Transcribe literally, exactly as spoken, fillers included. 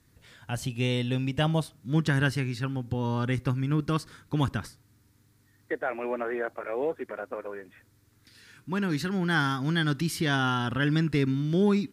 Así que lo invitamos. Muchas gracias, Guillermo, por estos minutos. ¿Cómo estás? ¿Qué tal? Muy buenos días para vos y para toda la audiencia. Bueno, Guillermo, una, una noticia realmente muy,